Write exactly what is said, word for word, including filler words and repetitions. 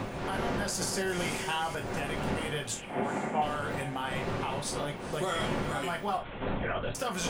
I don't necessarily have a dedicated sports bar in my house. Like, like right, right. I'm like, well, you know, this stuff is